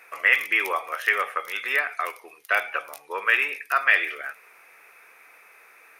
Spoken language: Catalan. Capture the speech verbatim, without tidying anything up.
Actualment viu amb la seva família al comtat de Montgomery, a Maryland.